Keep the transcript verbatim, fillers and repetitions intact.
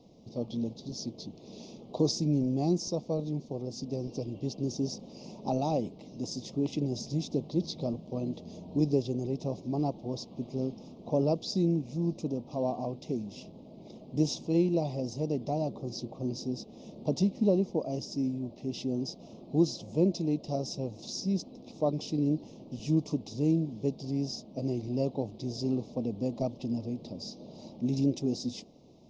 without electricity, causing immense suffering for residents and businesses alike. The situation has reached a critical point, with the generator of Manap Hospital collapsing due to the power outage. This failure has had a dire consequences, particularly for I C U patients whose ventilators have ceased functioning due to drained batteries and a lack of diesel for the backup generators, leading to a situation